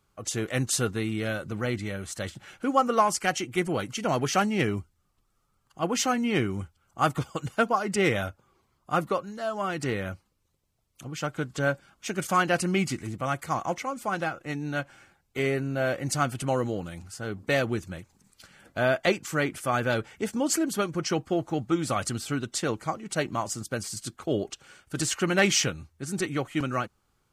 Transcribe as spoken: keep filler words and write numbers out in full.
to enter the uh, the radio station. Who won the last gadget giveaway? Do you know, I wish I knew. I wish I knew. I've got no idea. I've got no idea. I wish I could. Uh, wish I could find out immediately, but I can't. I'll try and find out in uh, in uh, in time for tomorrow morning. So bear with me. Uh, eight four eight five zero. If Muslims won't put your pork or booze items through the till, can't you take Marks and Spencers to court for discrimination? Isn't it your human right?